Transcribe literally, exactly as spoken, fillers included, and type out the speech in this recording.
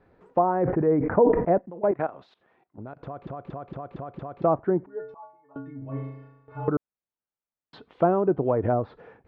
Five today, Coke at the White House. We're not talking, talk, talk, talk, talk, talk, soft drink. We're talking about the white powder found at the White House.